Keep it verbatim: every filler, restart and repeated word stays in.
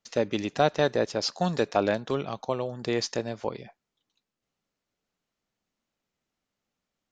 Este abilitatea de a-ți ascunde talentul acolo unde este nevoie.